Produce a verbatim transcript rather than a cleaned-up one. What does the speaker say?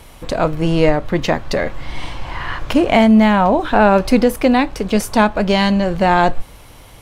of the uh, projector. Okay, and now uh, to disconnect, just tap again that